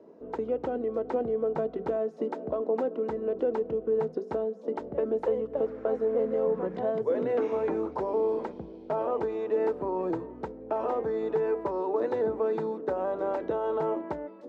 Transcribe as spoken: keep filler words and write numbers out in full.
See your Tony, my Tony, man got to dicey. Bango matulino Tony to be less fancy. Let me say you trespassing when you're my task. Whenever you call, I'll be there for you. I'll be there for whenever you dana dana.